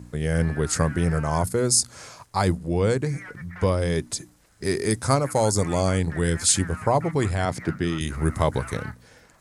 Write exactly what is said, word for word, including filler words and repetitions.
in with Trump being in office, I would, but it, it kind of falls in line with she would probably have to be Republican.